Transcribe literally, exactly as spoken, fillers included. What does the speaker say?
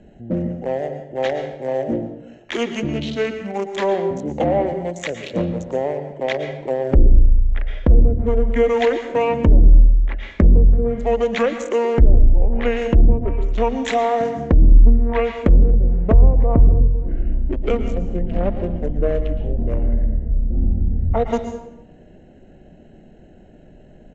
Wrong, wrong, wrong. Lived in the shape you were throwing to all of my sunshine was gone, gone, gone. I couldn't get away from you. Feelings more than Drake's own. Only my lips tongue-tied. Right in my mind. But then something happened one magical night. I could